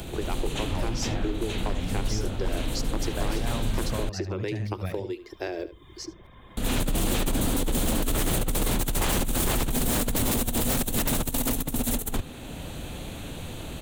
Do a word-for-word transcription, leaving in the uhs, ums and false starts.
with Apple Podcasts, yeah. Google Podcasts, and uh, Spotify. Castbox is my main platforming. Uh,